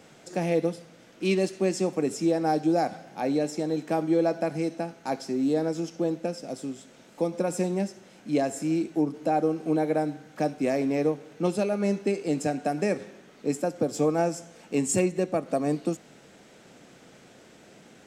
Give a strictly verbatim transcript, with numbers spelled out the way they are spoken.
cajeros y después se ofrecían a ayudar. Ahí hacían el cambio de la tarjeta, accedían a sus cuentas, a sus contraseñas y así hurtaron una gran cantidad de dinero, no solamente en Santander. Estas personas en seis departamentos